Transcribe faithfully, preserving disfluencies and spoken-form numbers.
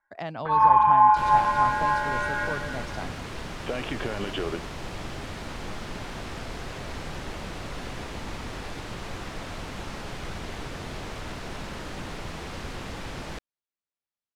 and always our time to chat, Tom. Thanks for this. Look forward to next time. Thank you kindly, Jody.